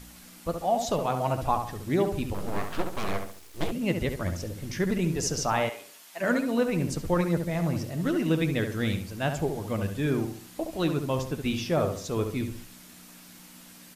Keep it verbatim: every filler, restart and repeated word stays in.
But also I want to talk to real people who are making a difference and contributing to society and earning a living and supporting their families and really living their dreams. And that's what we're going to do, hopefully with most of these shows. So if you've